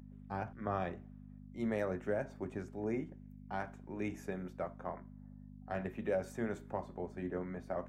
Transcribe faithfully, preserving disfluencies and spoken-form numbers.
at my email address, which is lee at lee sims dot com. And if you do as soon as possible so you don't miss out